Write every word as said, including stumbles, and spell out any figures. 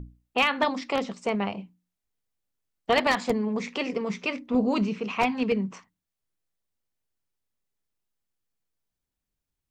هي عندها مشكلة شخصية معايا، غالبا عشان مشكلة مشكلة وجودي في الحياة اني بنت.